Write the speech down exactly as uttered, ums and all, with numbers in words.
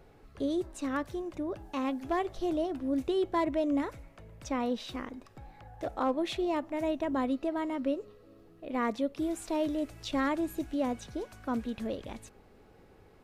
এই চা কিন্তু একবার খেলে ভুলতেই পারবেন না চায়ের স্বাদ। তো অবশ্যই আপনারা এটা বাড়িতে বানাবেন। রাজকীয় স্টাইলের চা রেসিপি আজকে কমপ্লিট হয়ে গেছে।